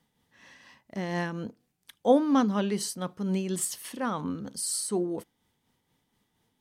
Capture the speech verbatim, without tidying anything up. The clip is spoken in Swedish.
Eh, om man har lyssnat på Nils Fram så